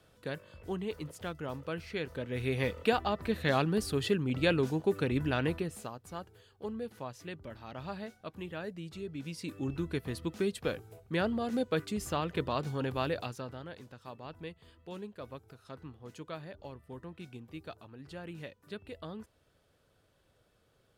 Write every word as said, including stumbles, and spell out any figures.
कर उन्हें इंस्टाग्राम पर शेयर कर रहे हैं। क्या आपके ख्याल में सोशल मीडिया लोगों को करीब लाने के साथ साथ उनमें फासले बढ़ा रहा है? अपनी राय दीजिए बीबीसी उर्दू के फेसबुक पेज पर। म्यांमार में पच्चीस साल के बाद होने वाले आजादाना इंतखाबात में पोलिंग का वक्त खत्म हो चुका है और वोटों की गिनती का अमल जारी है, जबकि आंग